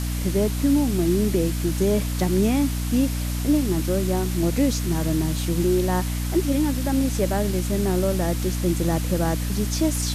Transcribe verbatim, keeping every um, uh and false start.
Tebe Tumu Mayimbe Guze, Jamien, the Lingazoya, Modus Narana, Shulila, and Hiringa Sheba listen a lola distance la Teba to the chess.